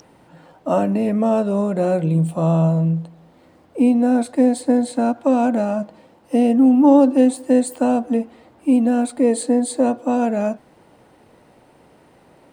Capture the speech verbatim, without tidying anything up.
Anem a adorar l'infant. I nasqué sense parat en un modest estable, i nasqué sense parat